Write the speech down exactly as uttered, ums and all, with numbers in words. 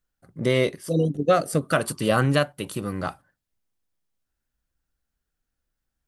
で、その子がそっからちょっと病んじゃって気分が。